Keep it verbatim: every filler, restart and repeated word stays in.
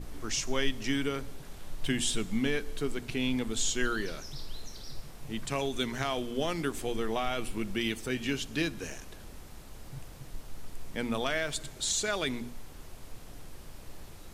persuade Judah to submit to the king of Assyria. He told them how wonderful their lives would be if they just did that. And the last selling